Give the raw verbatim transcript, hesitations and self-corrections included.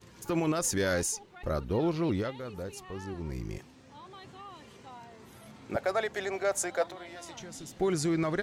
Тому на связь. Продолжил я гадать с позывными. На канале пеленгации, который я сейчас использую, навряд